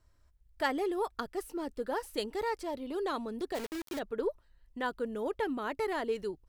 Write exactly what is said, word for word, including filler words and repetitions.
కలలో అకస్మాత్తుగా శంకరాచార్యులు నా ముందు కనిపించినప్పుడు నాకు నోట మాట రాలేదు.